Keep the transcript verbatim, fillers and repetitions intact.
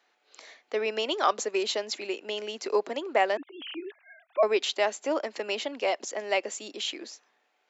The remaining observations relate mainly to opening balance issues, for which there are still information gaps and legacy issues.